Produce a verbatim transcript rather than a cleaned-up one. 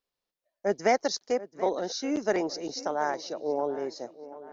It wetterskip wol in suveringsinstallaasje oanlizze.